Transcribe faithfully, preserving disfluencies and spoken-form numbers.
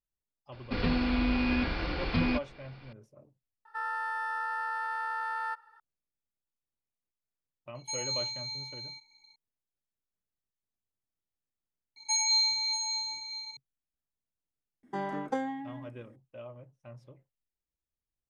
Abu Dhabi. Singapur'un başkenti neresi abi? Tamam, söyle başkentini söyle. Tamam, hadi devam et. Sen sor.